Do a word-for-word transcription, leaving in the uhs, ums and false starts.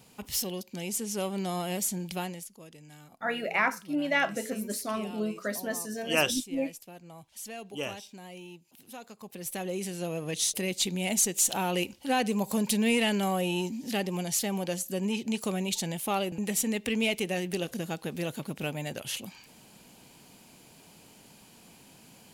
Apsolutno izazovno. Ja sam dvanaest godina. Are you asking me that because the song Blue Christmas is in this? Yes. Je stvarno sveobuhvatna yes. i svakako predstavlja izazove već treći mjesec, ali radimo kontinuirano i radimo na svemu da, da nikome ništa ne fali, da se ne primijeti da je bilo, da kako je bilo kakve promjene došlo.